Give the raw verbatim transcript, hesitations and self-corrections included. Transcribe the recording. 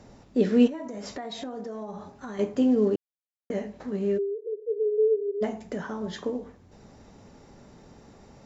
If we have that special door, I think we that we let the house go.